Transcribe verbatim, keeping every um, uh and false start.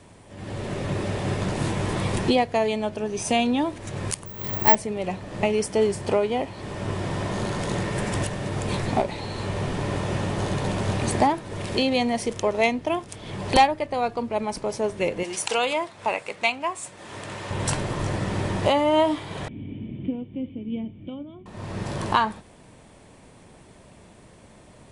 Y acá viene otro diseño. Así, mira, ahí dice Destroyer. A ver. Ahí está. Y viene así por dentro. Claro que te voy a comprar más cosas de, de Destroyer para que tengas. Eh, creo que sería todo. Ah.